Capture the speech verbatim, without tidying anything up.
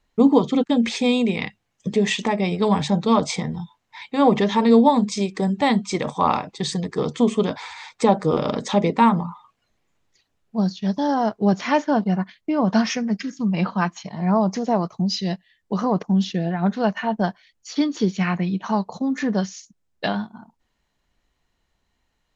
如果做的更偏一点，就是大概一个晚上多少钱呢？因为我觉得它那个旺季跟淡季的话，就是那个住宿的价格差别大嘛。我觉得我猜测别的，因为我当时没住宿没花钱，然后我就在我同学，我和我同学，然后住在他的亲戚家的一套空置的 s- 呃